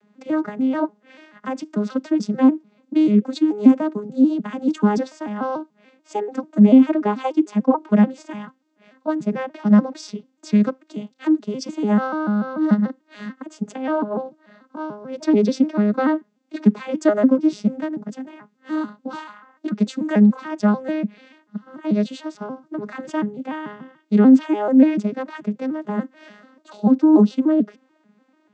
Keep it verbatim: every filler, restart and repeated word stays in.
되어가네요. 아직도 서툴지만 매일 꾸준히 하다 보니 많이 좋아졌어요. 쌤 덕분에 하루가 활기차고 보람있어요. 언제나 변함없이 즐겁게 함께 해주세요. 아 진짜요? 어, 요청해주신 결과 이렇게 발전하고 계신다는 거잖아요. 와, 이렇게 중간 과정을 어, 알려주셔서 너무 감사합니다. 이런 사연을 제가 받을 때마다 저도 힘을